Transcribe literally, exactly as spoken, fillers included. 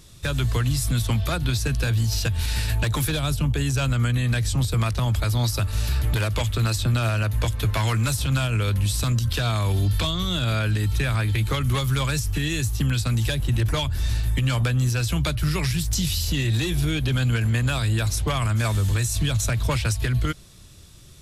de police ne sont pas de cet avis. La Confédération paysanne a mené une action ce matin en présence de la porte nationale, la porte-parole nationale du syndicat au pain. Les terres agricoles doivent le rester, estime le syndicat qui déplore une urbanisation pas toujours justifiée. Les vœux d'Emmanuel Ménard hier soir, la maire de Bressuire s'accroche à ce qu'elle peut.